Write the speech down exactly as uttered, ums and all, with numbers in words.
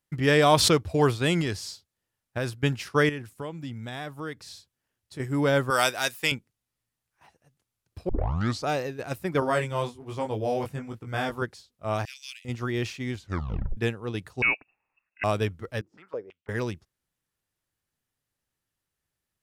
N B A also, Porzingis has been traded from the Mavericks to whoever. I, I think Porzingis, I, I think the writing was, was on the wall with him with the Mavericks. Uh, had a lot of injury issues. Didn't really click. Uh, they it seems like they barely